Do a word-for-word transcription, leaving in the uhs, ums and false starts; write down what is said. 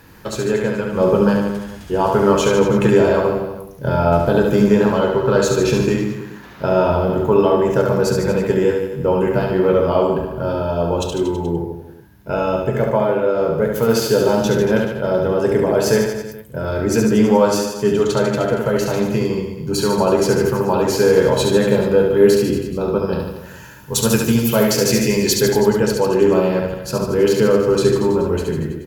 Australia के अंदर Melbourne में, यहाँ पे मैं ऑस्ट्रेलिया ओपन के लिए आया हूँ। पहले तीन दिन हमारा टोटल आइसोलेशन थी, बिल्कुल अलाउड नहीं था कमरे से निकलने के लिए। The only time we were allowed was to pick up our breakfast या लंच और डिनर दरवाजे के बाहर से। रीज़न बीइंग वाज कि जो सारी चार्टर फ्लाइट्स आई थी दूसरे ममालिक से, डिफरेंट ममालिक से ऑस्ट्रेलिया के अंदर प्लेयर्स की मेलबर्न में, उसमें से तीन फ्लाइट्स ऐसी थी जिस पे कोविड टेस्ट पॉजिटिव आए हैं, सम प्लेयर्स के और थोड़े से क्रू मेंबर्स के भी।